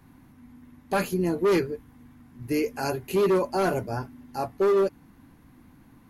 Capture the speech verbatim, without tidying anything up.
Página web de Arquero Arba, apodo